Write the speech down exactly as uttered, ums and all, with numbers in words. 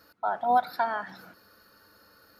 ขอโทษค่ะ